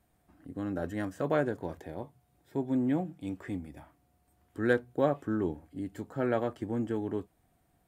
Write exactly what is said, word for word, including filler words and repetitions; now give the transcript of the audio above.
이거는 나중에 한번 써봐야 될 것 같아요. 소분용 잉크입니다. 블랙과 블루 이 두 컬러가 기본적으로